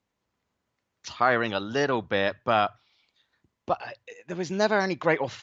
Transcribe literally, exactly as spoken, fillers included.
tiring a little bit, but but there was never any great